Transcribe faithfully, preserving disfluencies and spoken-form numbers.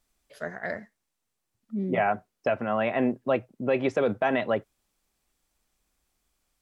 for her. Yeah, definitely. And like like you said with Bennett, like